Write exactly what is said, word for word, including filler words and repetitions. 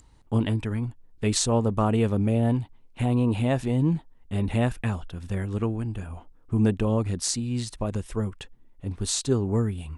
On entering, they saw the body of a man hanging half in and half out of their little window, whom the dog had seized by the throat and was still worrying.